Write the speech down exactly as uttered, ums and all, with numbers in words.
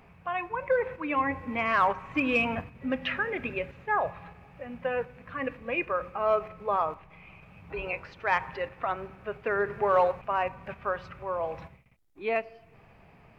But I wonder if we aren't now seeing maternity itself and the, the kind of labor of love being extracted from the third world by the first world. Yes,